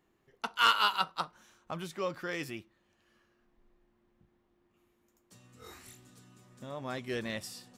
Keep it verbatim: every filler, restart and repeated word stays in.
I'm just going crazy. Oh my goodness.